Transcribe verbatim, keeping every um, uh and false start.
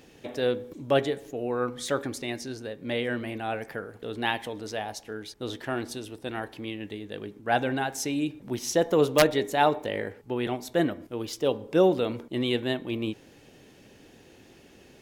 To budget for circumstances that may or may not occur, those natural disasters, those occurrences within our community that we'd rather not see. We set those budgets out there, but we don't spend them, but we still build them in the event we need.